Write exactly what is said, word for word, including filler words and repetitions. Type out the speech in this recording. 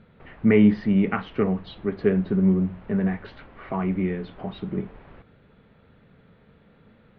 may see astronauts return to the moon in the next five years, possibly.